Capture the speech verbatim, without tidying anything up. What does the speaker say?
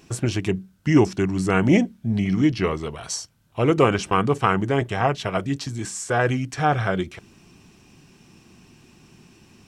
باعث میشه که بیفته رو زمین نیروی جاذبه است. حالا دانشمندا فهمیدن که هر چقدر یه چیزی سریعتر حرکت